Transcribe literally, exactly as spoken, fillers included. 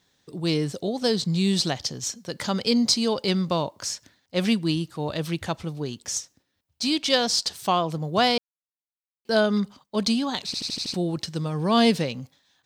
with all those newsletters that come into your inbox every week or every couple of weeks? Do you just file them away, them, or do you actually forward to them arriving